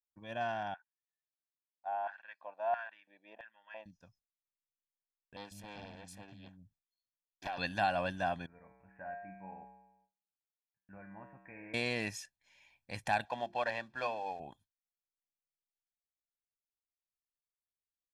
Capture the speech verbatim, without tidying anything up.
volver a, a recordar y vivir el momento de ese, ese día. La verdad, la verdad, mi bro. O sea, tipo, lo hermoso que es estar como, por ejemplo,